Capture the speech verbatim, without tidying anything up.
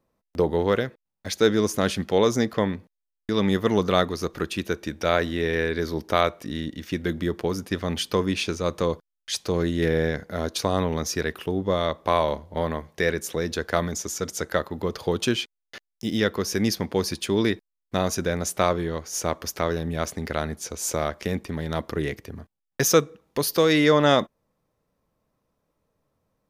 dogovore. A što je bilo s našim polaznikom? Bilo mi je vrlo drago za pročitati da je rezultat i, i feedback bio pozitivan, što više zato što je članu lansire kluba pao ono, teret s leđa, kamen sa srca, kako god hoćeš. I iako se nismo poslije čuli, nadam se da je nastavio sa postavljanjem jasnih granica sa klijentima i na projektima. E sad, postoji i ona